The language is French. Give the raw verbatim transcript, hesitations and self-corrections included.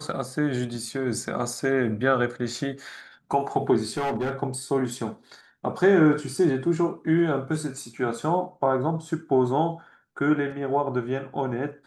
c'est assez judicieux, c'est assez bien réfléchi comme proposition, bien comme solution. Après, heu, tu sais, j'ai toujours eu un peu cette situation. Par exemple, supposons que les miroirs deviennent honnêtes.